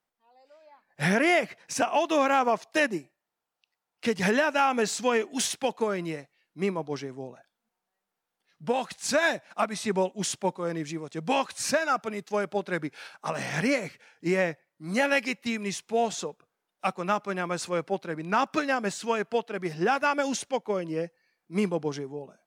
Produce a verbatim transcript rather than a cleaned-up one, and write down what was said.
Hriech sa odohráva vtedy, keď hľadáme svoje uspokojenie mimo Božej vôle. Boh chce, aby si bol uspokojený v živote. Boh chce naplniť tvoje potreby, ale hriech je nelegitímny spôsob, ako naplňame svoje potreby. Naplňame svoje potreby, hľadáme uspokojenie mimo Božej vôle.